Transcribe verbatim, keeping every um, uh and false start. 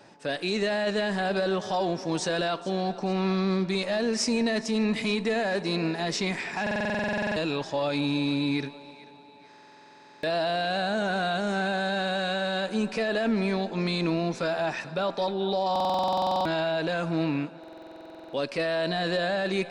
فإذا ذهب الخوف سلقوكم بألسنة حداد أشحة الخير أولئك لم يؤمنوا فأحبط الله أعمالهم وكان ذلك